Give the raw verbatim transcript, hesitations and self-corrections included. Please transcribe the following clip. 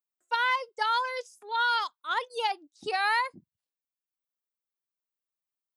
five dollars slaw onion cure.